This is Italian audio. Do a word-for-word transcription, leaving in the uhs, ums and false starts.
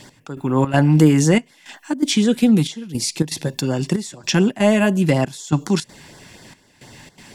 poi quello olandese, ha deciso che invece il rischio rispetto ad altri social era diverso, pur